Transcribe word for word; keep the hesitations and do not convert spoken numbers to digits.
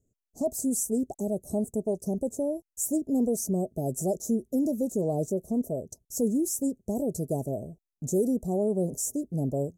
Helps you sleep at a comfortable temperature? Sleep Number smart beds let you individualize your comfort, so you sleep better together. J D Power ranks Sleep Number